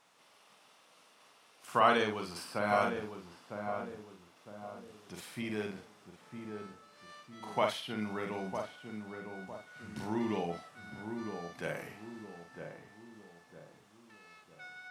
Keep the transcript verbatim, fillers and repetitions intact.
Friday was a sad, Friday was a sad, was a sad defeated, defeated, question riddled, question riddled, brutal, brutal day.